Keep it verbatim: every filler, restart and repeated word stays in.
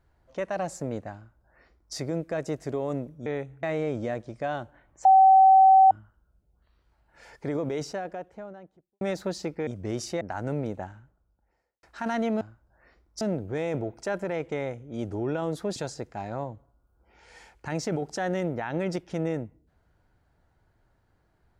깨달았습니다. 지금까지 들어온 메시아의 이야기가 그리고 메시아가 태어난 기쁨의 소식을 이 메시아 나눕니다. 하나님은 왜 목자들에게 이 놀라운 소식이었을까요? 당시 목자는 양을 지키는